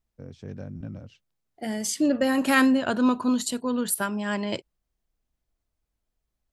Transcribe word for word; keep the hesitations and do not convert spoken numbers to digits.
e, şeyler neler? Ee, şimdi ben kendi adıma konuşacak olursam yani